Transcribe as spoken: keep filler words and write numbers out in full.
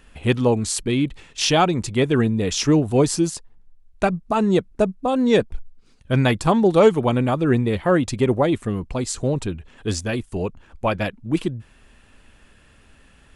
headlong speed, shouting together in their shrill voices, "The Bunyip! The Bunyip!" And they tumbled over one another in their hurry to get away from a place haunted, as they thought, by that wicked